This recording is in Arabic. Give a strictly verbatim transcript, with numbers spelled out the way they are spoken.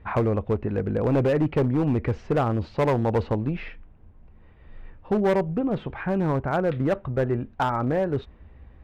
حول ولا قوة الا بالله. وانا بقالي كام يوم مكسلة عن الصلاة وما بصليش. هو ربنا سبحانه وتعالى بيقبل الاعمال